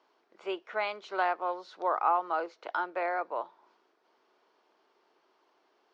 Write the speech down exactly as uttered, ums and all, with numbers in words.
The cringe levels were almost unbearable.